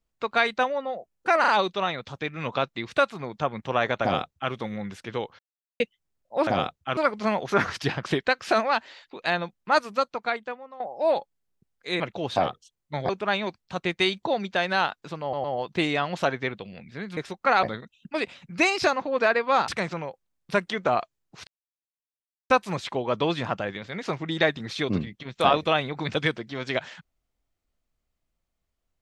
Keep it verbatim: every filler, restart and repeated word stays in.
と書いたものからアウトラインを立てるのかっていうふたつの多分捉え方があると思うんですけど、はい、おそらく、おそらくそのおそらくじゃなくて、たくさんはあのまずざっと書いたものを、えー、後者のアウトラインを立てていこうみたいなその提案をされてると思うんですよね。でそこから、はい、もし前者の方であれば、確かにそのさっき言ったふたつの思考が同時に働いてるんですよね。そのフリーライティングしようという気持ちと、うん、アウトラインよく見立てようという気持ちが。